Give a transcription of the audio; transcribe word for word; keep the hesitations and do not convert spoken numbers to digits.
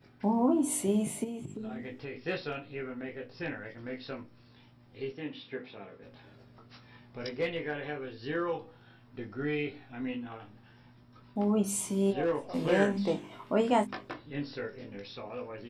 Uy, sí, sí, So I sí. can take this one here and make it thinner. I can make some eighth inch strips out of it. But again, you got to have a zero degree, I mean, uh, Uy, sí, zero clearance excelente. Oiga, insert in there, so otherwise